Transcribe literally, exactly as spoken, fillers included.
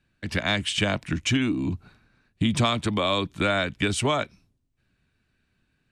to Acts chapter two, he talked about that, guess what?